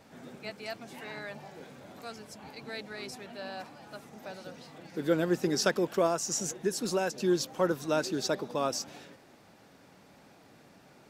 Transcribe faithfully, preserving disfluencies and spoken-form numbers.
Get the atmosphere, and of course it's a great race with uh, tough competitors. We've done everything in cyclocross. This is this was last year's part of last year's cyclocross.